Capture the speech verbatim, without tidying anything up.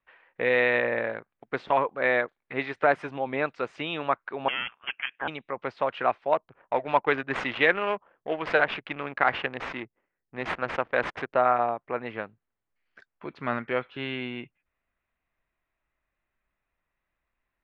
é, o pessoal é, registrar esses momentos assim, uma, uma para o pessoal tirar foto, alguma coisa desse gênero, ou você acha que não encaixa nesse, nesse, nessa festa que você tá planejando? Putz, mano, pior que